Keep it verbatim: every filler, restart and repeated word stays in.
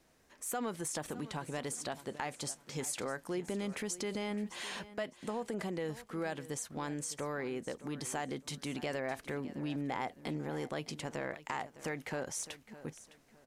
Some of the stuff that we talk about is stuff that I've just historically been interested in, but the whole thing kind of grew out of this one story that we decided to do together after we met and really liked each other at Third Coast, which